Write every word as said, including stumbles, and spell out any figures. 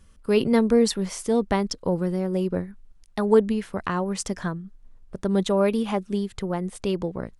Great numbers were still bent over their labor, and would be for hours to come, but the majority had leave to wend stablewards.